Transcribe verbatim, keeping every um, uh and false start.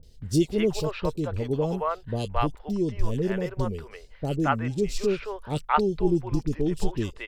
যে কোনো সত্তাকে ভগবান বা ভক্তি ও ধ্যানের মাধ্যমে তাদের নিজস্ব আত্ম উপলব্ধিতে পৌঁছতে